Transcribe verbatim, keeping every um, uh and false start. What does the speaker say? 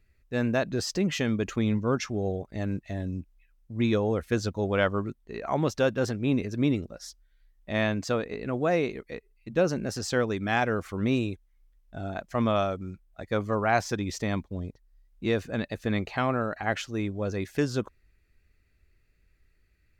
then that distinction between virtual and, and real or physical, whatever, it almost doesn't mean it's meaningless. And so in a way, it, it doesn't necessarily matter for me uh, from a like a veracity standpoint if an, if an encounter actually was a physical